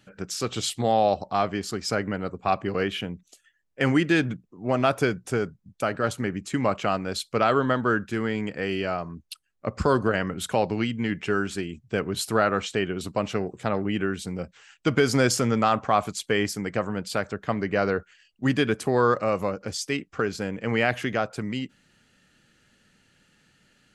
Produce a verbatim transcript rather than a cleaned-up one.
That's such a small, obviously, segment of the population. And we did one, not to, to digress maybe too much on this, but I remember doing a, um, a program. It was called Lead New Jersey, that was throughout our state. It was a bunch of kind of leaders in the, the business and the nonprofit space and the government sector come together. We did a tour of a, a state prison, and we actually got to meet